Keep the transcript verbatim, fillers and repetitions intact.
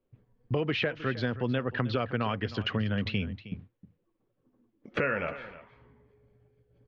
Boba for example, never comes up in August of twenty nineteen. Fair enough.